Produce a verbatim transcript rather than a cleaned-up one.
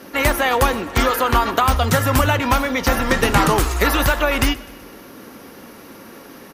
Io sono andato, mi c'è se mulla di mamma mi c'è se mi denaro. E su stato